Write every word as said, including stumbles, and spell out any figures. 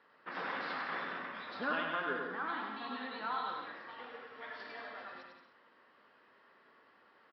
Nine hundred. Nine hundred dollars.